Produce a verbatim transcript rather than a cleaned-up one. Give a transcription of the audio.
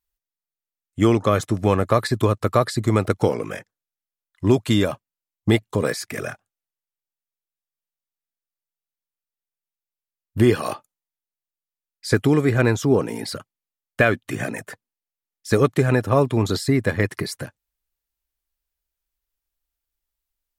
Julkaistu vuonna kaksituhattakaksikymmentäkolme. Lukija Mikko Leskelä. Viha. Se tulvi hänen suoniinsa, täytti hänet. Se otti hänet haltuunsa siitä hetkestä.